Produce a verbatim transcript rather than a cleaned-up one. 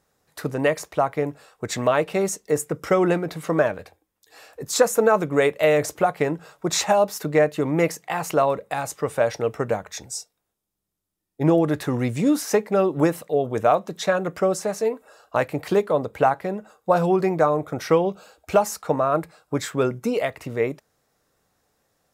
to the next plugin, which in my case is the Pro Limiter from Avid. It's just another great A X plugin which helps to get your mix as loud as professional productions. In order to review signal with or without the channel processing, I can click on the plugin while holding down Control plus Command, which will deactivate